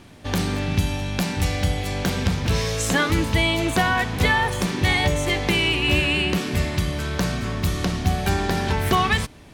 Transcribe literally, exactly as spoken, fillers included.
Some things are just meant to be.